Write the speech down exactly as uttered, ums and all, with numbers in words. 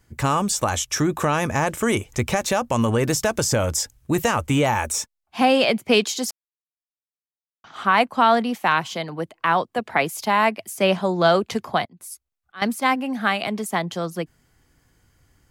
com slash true crime ad free to catch up on the latest episodes without the ads. Hey, it's Paige. Just high quality fashion without the price tag. Say hello to Quince. I'm snagging high-end essentials like